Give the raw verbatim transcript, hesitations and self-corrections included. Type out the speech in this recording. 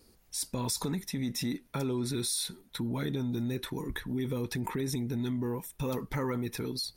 Sparse connectivity allows us to widen the network without increasing the number of par parameters.